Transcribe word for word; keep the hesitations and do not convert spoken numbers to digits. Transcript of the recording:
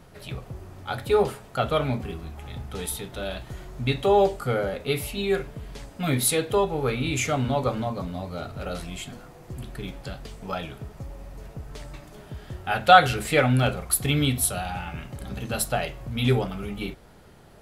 активов. Активов, к которым мы привыкли. То есть это биток, эфир, ну и все топовые, и еще много-много-много различных криптовалют. А также Firm Network стремится предоставить миллионам людей